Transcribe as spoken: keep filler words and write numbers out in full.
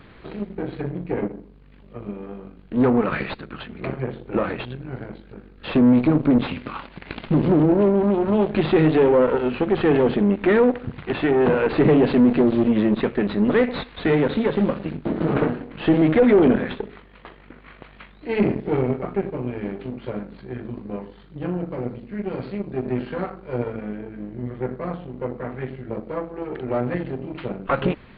Non, la resta per San Michele. La resta. San Michele principale. No, no, no, no, no, che si è so che si è San Michele, e se si è San Michele dice in certain indrets, si è sì a San Martin. San Michele io in resta. Et euh, après parler de tout ça et d'autres morts, il y a pas l'habitude ainsi de déjà euh, un repas ou préparer sur la table la neige de tout ça.